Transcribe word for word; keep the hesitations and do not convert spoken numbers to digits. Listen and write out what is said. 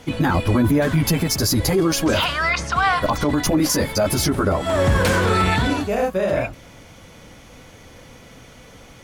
Now to win V I P tickets to see Taylor Swift. Taylor Swift. October twenty-sixth at the Superdome.